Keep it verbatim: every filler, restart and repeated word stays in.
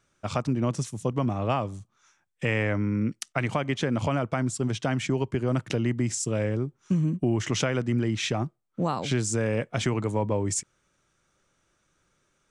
אחת המדינות הצפופות במערב. אני יכול להגיד שנכון ל-אלפיים עשרים ושתיים, שיעור הפריון הכללי בישראל, הוא שלושה ילדים לאישה, שזה השיעור הגבוה ב-או אי סי די.